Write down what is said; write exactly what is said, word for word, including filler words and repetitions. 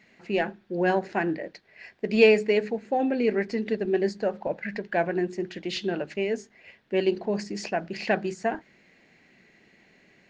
well funded. The D A has therefore formally written to the Minister of Cooperative Governance and Traditional Affairs, Velinkosi Hlabisa,